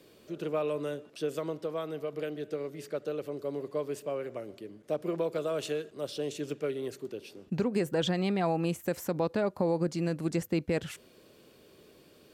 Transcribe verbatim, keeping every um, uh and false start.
utrwalony przez zamontowany w obrębie torowiska telefon komórkowy z powerbankiem. Ta próba okazała się na szczęście zupełnie nieskuteczna. Drugie zdarzenie miało miejsce w sobotę około godziny dwudziestej pierwszej.